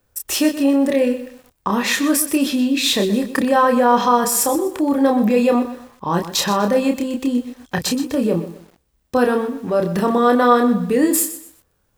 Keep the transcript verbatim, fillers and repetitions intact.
स्वास्थ्यकेन्द्रे आश्वस्तिः शल्यक्रियायाः सम्पूर्णं व्ययम् आच्छादयतीति अचिन्तयम्, परं वर्धमानान् बिल्स्